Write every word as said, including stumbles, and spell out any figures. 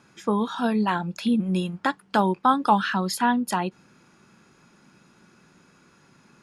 師傅去藍田連德道幫個後生仔